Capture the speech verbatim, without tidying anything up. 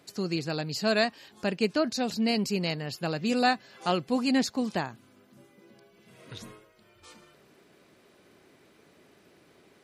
estudis de l'emissora perquè tots els nens i nenes de la vila el puguin escoltar.